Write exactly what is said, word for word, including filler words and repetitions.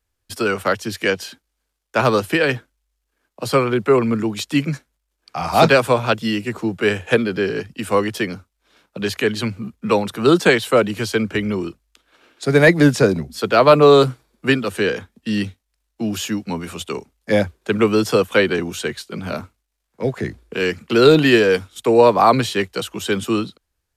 Det er jo faktisk, at der har været ferie, og så er der lidt bøvl med logistikken. Aha. Så derfor har de ikke kunne behandle det i Folketinget. Og det skal ligesom, loven skal vedtages, før de kan sende pengene ud. Så den er ikke vedtaget nu? Så der var noget vinterferie i uge syv, må vi forstå. Ja. Den blev vedtaget fredag i uge seks, den her. Okay. Øh, glædelige, store varmecheck, der skulle sendes ud